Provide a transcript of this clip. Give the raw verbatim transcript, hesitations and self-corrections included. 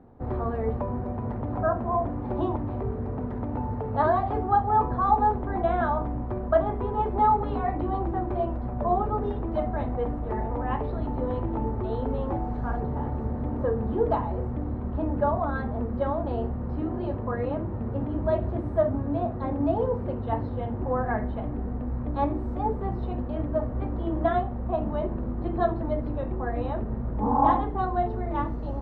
colors purple, pink. Now that is what we'll call them for now, but as you guys know, we are doing something totally different this year, and we're actually doing a naming contest. So you guys can go on and donate to the aquarium if you'd like to submit a name suggestion for our chick. And since this chick is the fifty-ninth penguin to come to Mystic Aquarium, that is how much we're asking